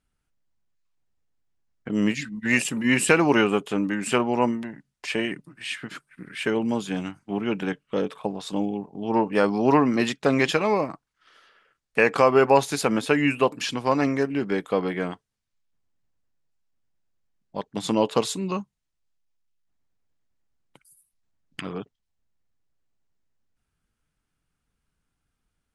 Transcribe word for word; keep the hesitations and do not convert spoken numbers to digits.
Müc- Büyüsü, büyüsel vuruyor zaten. Büyüsel vuran bir şey hiçbir şey olmaz yani. Vuruyor direkt gayet kafasına vur, vurur. Yani vurur Magic'ten geçer ama B K B bastıysa mesela yüzde altmışını falan engelliyor B K B gene. Atmasını atarsın da. Evet.